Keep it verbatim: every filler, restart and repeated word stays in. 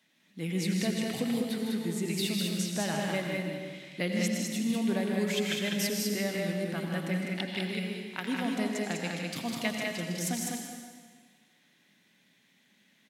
Les résultats du premier tour des élections municipales à Rennes. La liste d'Union de la gauche Rennes solidaire menée par Nathalie Appéré arrive en tête avec trente-quatre virgule cinq pour cent.